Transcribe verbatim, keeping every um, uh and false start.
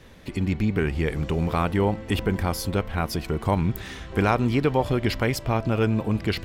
In die Bibel hier im Domradio. Ich bin Carsten Döpp, herzlich willkommen. Wir laden jede Woche Gesprächspartnerinnen und Gesprächspartner